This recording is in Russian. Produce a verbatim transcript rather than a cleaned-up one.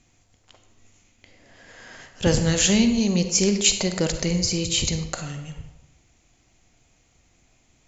размножение метельчатой гортензии черенками.